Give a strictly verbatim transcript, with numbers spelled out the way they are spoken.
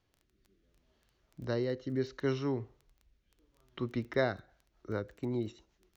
да я тебе скажу тупика заткнись